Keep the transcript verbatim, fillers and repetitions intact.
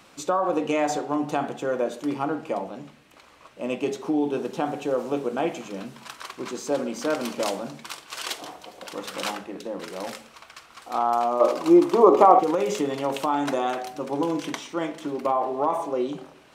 Start with a gas at room temperature, that's three hundred Kelvin, and it gets cooled to the temperature of liquid nitrogen, which is seventy-seven Kelvin. Of course, if I don't get it, there we go. Uh, we do a calculation and you'll find that the balloon should shrink to about roughly